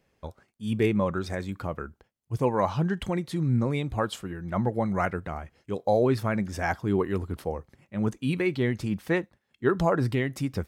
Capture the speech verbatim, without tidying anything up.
eBay Motors has you covered. With over one hundred twenty-two million parts for your number one ride or die, you'll always find exactly what you're looking for. And with eBay Guaranteed Fit, your part is guaranteed to